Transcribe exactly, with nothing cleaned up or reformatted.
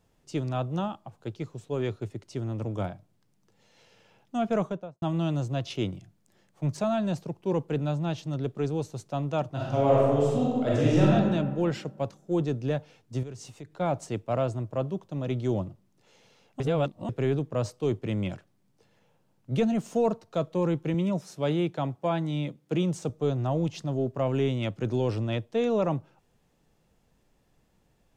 эффективна одна, а в каких условиях эффективна другая? Ну, во-первых, это основное назначение. Функциональная структура предназначена для производства стандартных товаров и услуг, а дивизиональная больше подходит для диверсификации по разным продуктам и регионам. Я вам приведу простой пример. Генри Форд, который применил в своей компании принципы научного управления, предложенные Тейлором,